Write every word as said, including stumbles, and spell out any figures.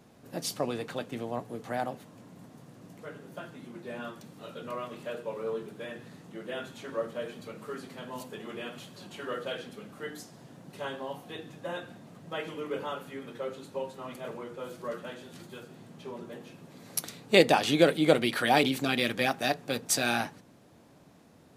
That's probably the collective of what we're proud of. Brad, the fact that you were down, uh, not only Casbolt early, but then you were down to two rotations when Cruiser came off, then you were down to two rotations when Cripps came off. Did, did that make it a little bit harder for you in the coach's box, knowing how to work those rotations with just two on the bench? Yeah, it does. You got you got to be creative, no doubt about that. But uh,